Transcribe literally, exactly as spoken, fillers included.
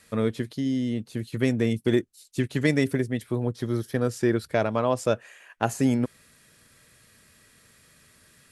Mano, eu tive que, tive que vender, infeli- tive que vender, infelizmente, por motivos financeiros, cara. Mas, nossa, assim,